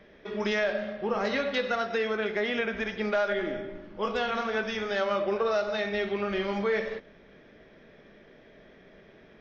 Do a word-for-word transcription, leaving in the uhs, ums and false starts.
கூடிய ஒரு அயோக்கியத்தனத்தை இவர்கள் கையில் எடுத்திருக்கின்றார்கள். ஒருத்தன் கடந்து கத்திக்கிட்டு இருந்தேன், அவன் கொன்றதா இருந்தா என்னைய கொண்டு இவன் போய்